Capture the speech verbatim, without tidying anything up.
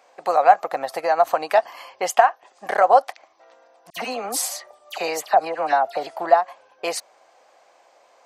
que puedo hablar porque me estoy quedando afónica, está Robot Dreams, que es también una película es